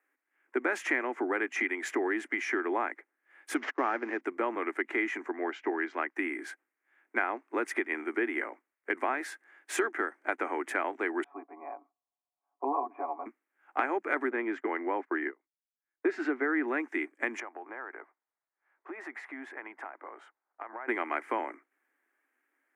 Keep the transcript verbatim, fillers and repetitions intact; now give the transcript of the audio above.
The best channel for Reddit cheating stories. Be sure to like, subscribe, and hit the bell notification for more stories like these. Now, let's get into the video. Advice: served her at the hotel they were sleeping in. Hello, gentlemen. I hope everything is going well for you. This is a very lengthy and jumbled narrative. Please excuse any typos. I'm writing on my phone.